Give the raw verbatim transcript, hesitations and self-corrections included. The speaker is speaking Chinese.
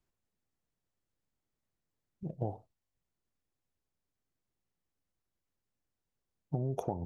哦，疯狂